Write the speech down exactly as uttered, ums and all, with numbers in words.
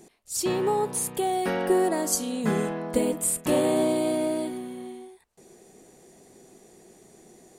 下野暮らしうってつけ。